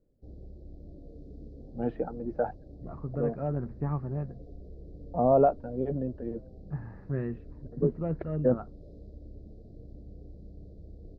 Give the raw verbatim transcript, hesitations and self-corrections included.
ماشي يا عم، دي سهلة. لا خد بالك، اه ده انا في سياحة وفنادق. اه لا، تعجبني انت كده. ماشي. بص بقى السؤال ده يلا. بقى.